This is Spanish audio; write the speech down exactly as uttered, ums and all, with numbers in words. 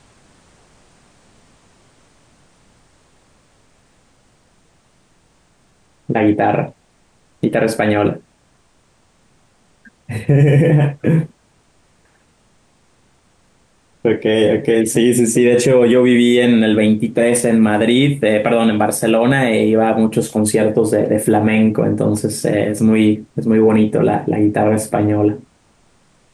La guitarra, guitarra española. Ok, ok, sí, sí, sí. De hecho, yo viví en el veintitrés en Madrid, eh, perdón, en Barcelona, e iba a muchos conciertos de, de flamenco, entonces eh, es muy, es muy bonito la, la guitarra española.